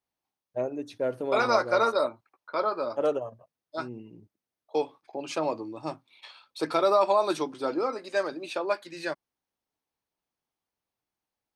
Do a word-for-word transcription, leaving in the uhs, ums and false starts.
Ben de çıkartamadım Karadağ, vallahi. Karadağ. Karadağ. Karadağ. Heh. Hımm. Ko konuşamadım da. Hah. İşte Karadağ falan da çok güzel diyorlar da gidemedim. İnşallah gideceğim.